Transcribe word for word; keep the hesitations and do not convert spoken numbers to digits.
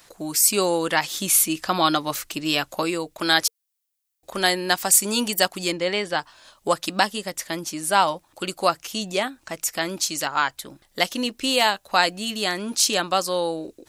sio rahisi kama wanavyofikiria. Kwa hiyo kuna kuna nafasi nyingi za kujiendeleza wakibaki katika nchi zao kuliko wakija katika nchi za watu. Lakini pia kwa ajili ya nchi ambazo